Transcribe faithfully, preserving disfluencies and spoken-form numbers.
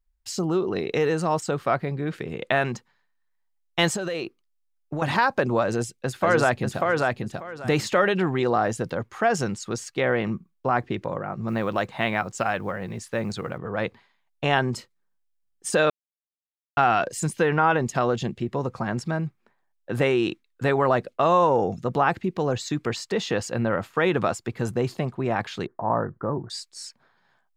Absolutely. It is also fucking goofy. And and so they what happened was, as as far as, as I can as tell, far as I can tell, they started to realize that their presence was scaring black people around when they would like hang outside wearing these things or whatever, right? And so uh, since they're not intelligent people, the Klansmen, they they were like, oh, the black people are superstitious and they're afraid of us because they think we actually are ghosts.